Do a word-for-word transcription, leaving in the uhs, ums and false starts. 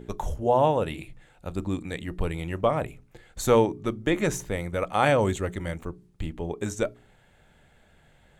the quality of the gluten that you're putting in your body. So the biggest thing that I always recommend for people is that